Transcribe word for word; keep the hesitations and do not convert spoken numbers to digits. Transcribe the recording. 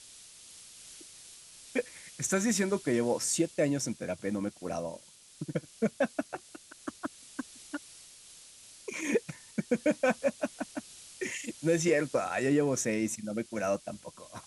¿Estás diciendo que llevo siete años en terapia y no me he curado? No es cierto, ah, yo llevo seis y no me he curado tampoco.